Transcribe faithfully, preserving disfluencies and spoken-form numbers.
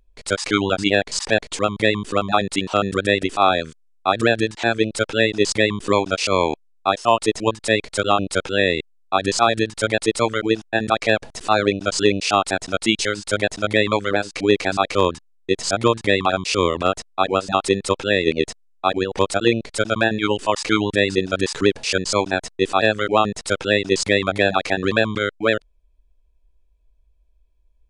To School of the X Spectrum game from nineteen eighty-five. I dreaded having to play this game through the show. I thought it would take too long to play. I decided to get it over with, and I kept firing the slingshot at the teachers to get the game over as quick as I could. It's a good game, I am sure, but I was not into playing it. I will put a link to the manual for School Days in the description so that if I ever want to play this game again I can remember where